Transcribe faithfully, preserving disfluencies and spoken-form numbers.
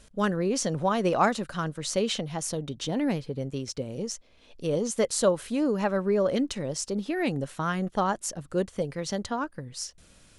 One reason why the art of conversation has so degenerated in these days is that so few have a real interest in hearing the fine thoughts of good thinkers and talkers.